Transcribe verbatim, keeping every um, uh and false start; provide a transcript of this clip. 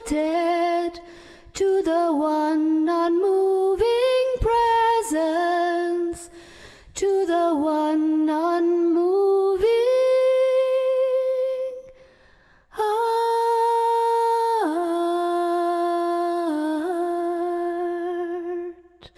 To the one unmoving presence, to the one unmoving.